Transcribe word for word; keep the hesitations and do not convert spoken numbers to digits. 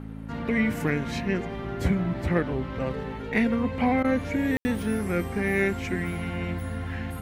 three French hens, two turtle doves, and a partridge in a pear tree.